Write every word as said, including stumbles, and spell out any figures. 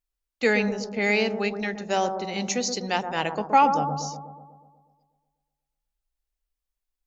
During this period, Wigner developed an interest in mathematical problems.